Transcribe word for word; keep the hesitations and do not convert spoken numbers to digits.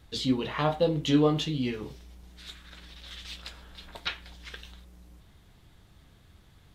as you would have them do unto you.